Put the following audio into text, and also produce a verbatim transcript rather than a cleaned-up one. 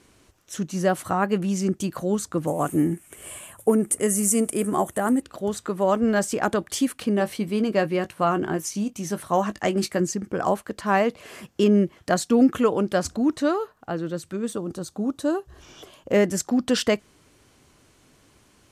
zu dieser Frage, wie sind die groß geworden? Und äh, sie sind eben auch damit groß geworden, dass die Adoptivkinder viel weniger wert waren als sie. Diese Frau hat eigentlich ganz simpel aufgeteilt in das Dunkle und das Gute, also das Böse und das Gute. Äh, das Gute steckt